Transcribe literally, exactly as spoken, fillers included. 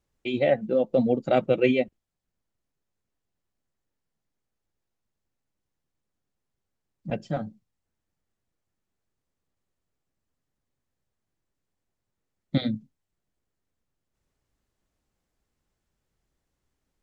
यही है जो आपका मूड खराब कर रही है। अच्छा। हम्म।